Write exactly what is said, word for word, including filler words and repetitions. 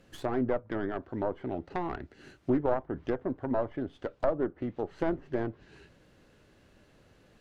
signed up during our promotional time. We've offered different promotions to other people since then.